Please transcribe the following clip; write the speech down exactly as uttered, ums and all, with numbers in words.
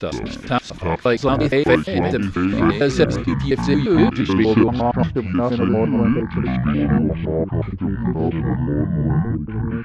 like some if you